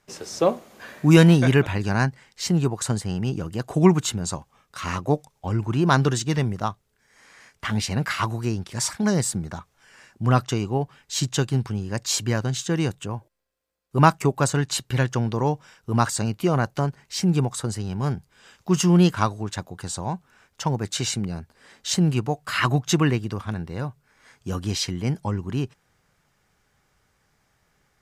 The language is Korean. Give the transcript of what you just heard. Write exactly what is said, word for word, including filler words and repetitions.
있었어? 우연히 이를 발견한 신규복 선생님이 여기에 곡을 붙이면서 가곡 얼굴이 만들어지게 됩니다. 당시에는 가곡의 인기가 상당했습니다. 문학적이고 시적인 분위기가 지배하던 시절이었죠. 음악 교과서를 집필할 정도로 음악성이 뛰어났던 신규복 선생님은 꾸준히 가곡을 작곡해서 천구백칠십 년 신규복 가곡집을 내기도 하는데요. 여기에 실린 얼굴이